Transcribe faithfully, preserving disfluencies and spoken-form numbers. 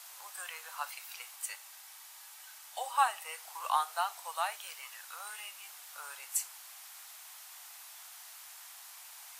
bu görevi hafifletti. O halde Kur'an'dan kolay geleni öğrenin, öğretin.